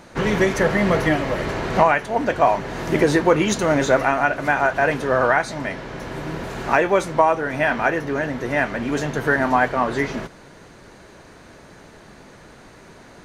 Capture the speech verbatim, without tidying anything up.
Leave H R P monkey on the way. Oh, I told him to call him because what he's doing is I'm, I'm adding to harassing me. I wasn't bothering him. I didn't do anything to him, and he was interfering in my conversation.